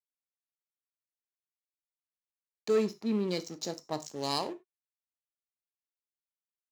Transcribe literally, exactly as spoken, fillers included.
То есть ты меня сейчас послал?